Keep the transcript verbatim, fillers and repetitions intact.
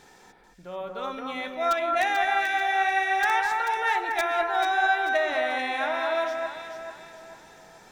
Do do mnie pójdę, aż do Meńka dojdę.